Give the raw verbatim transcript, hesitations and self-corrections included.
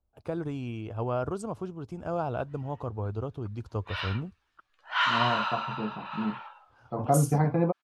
كالوري، هو الرز ما فيهوش بروتين قوي على قد ما هو كربوهيدرات ويديك طاقه، فاهمني؟ اه صح كده، صح ماشي. طب كمل، بس في حاجة تانية بقى؟